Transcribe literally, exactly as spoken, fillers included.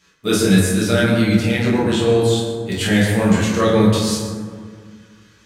Listen, it's designed to give you tangible results. It transforms your struggle into